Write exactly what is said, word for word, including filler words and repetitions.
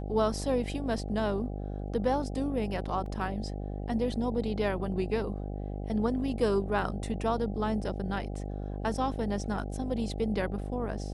Well, sir, if you must know, the bells do ring at odd times, and there's nobody there when we go. And when we go round to draw the blinds of a night, as often as not somebody's been there before us.